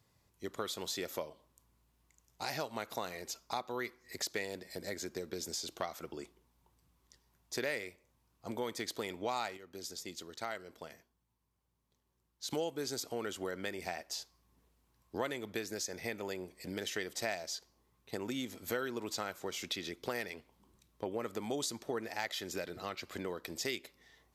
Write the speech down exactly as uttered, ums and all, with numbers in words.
your personal C F O. I help my clients operate, expand, and exit their businesses profitably. Today, I'm going to explain why your business needs a retirement plan. Small business owners wear many hats. Running a business and handling administrative tasks can leave very little time for strategic planning, but one of the most important actions that an entrepreneur can take